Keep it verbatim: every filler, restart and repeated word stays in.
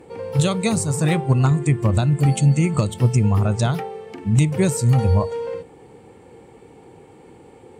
यज्ञ शेष में पूर्णाहुति प्रदान करिसेंती गजपति महाराजा दिव्य सिंहदेव।